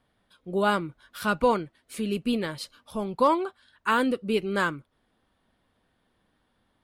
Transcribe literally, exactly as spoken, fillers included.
Guam, Japón, Filipinas, Hong Kong and Vietnam.